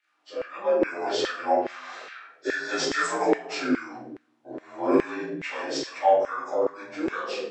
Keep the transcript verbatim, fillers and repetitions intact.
I realize, you know, it, it's difficult to really place the top critical.